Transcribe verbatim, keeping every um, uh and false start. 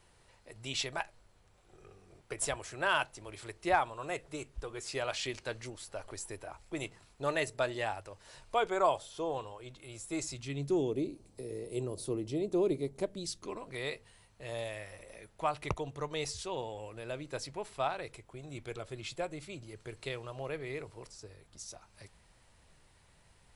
dice ma pensiamoci un attimo, riflettiamo, non è detto che sia la scelta giusta a quest'età, quindi non è sbagliato. Poi però sono i, gli stessi genitori eh, e non solo i genitori che capiscono che eh, qualche compromesso nella vita si può fare e che quindi per la felicità dei figli e perché è un amore vero forse chissà. Ecco.